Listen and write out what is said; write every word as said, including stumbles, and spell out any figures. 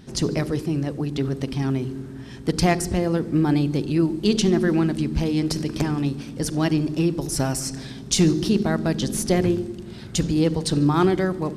to everything that we do at the county. The taxpayer money that you, each and every one of you pay into the county is what enables us to keep our budget steady, to be able to monitor what